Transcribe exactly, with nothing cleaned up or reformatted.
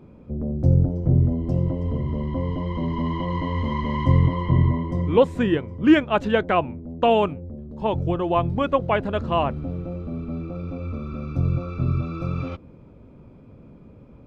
ลดเสี่ยงเลี่ยงอาชญากรรมตอนข้อควรระวังเมื่อต้องไปธนาคาร